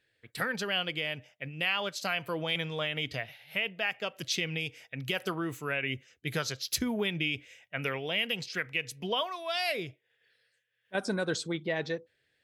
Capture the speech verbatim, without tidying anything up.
He turns around again, and now it's time for Wayne and Lanny to head back up the chimney and get the roof ready because it's too windy and their landing strip gets blown away. That's another sweet gadget.